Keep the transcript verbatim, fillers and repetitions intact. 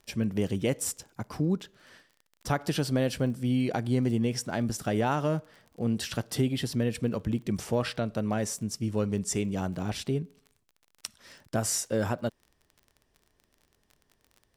Management wäre jetzt akut. Taktisches Management, wie agieren wir die nächsten ein bis drei Jahre? Und strategisches Management obliegt dem Vorstand dann meistens, wie wollen wir in zehn Jahren dastehen? Das äh, hat natürlich